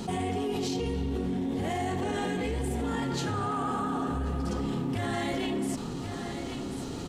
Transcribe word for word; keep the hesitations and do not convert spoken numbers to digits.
Heaven is my child, guiding, guiding.